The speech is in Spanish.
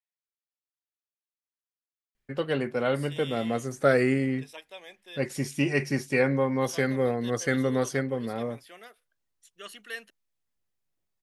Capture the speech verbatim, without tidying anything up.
Siento que literalmente nada más Sí, está ahí exactamente, existi- existiendo, no haciendo, exactamente. no haciendo, Pero no eso es lo que haciendo policía nada. menciona. Yo simplemente